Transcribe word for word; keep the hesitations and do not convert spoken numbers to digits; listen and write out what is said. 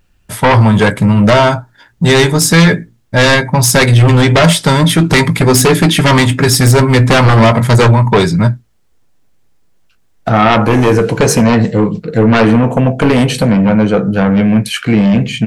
forma, onde é que não dá, e aí você é, consegue diminuir bastante o tempo que você efetivamente precisa meter a mão lá para fazer alguma coisa, né? Ah, beleza, porque assim, né, eu, eu imagino como cliente também, né, eu já, já vi muitos clientes,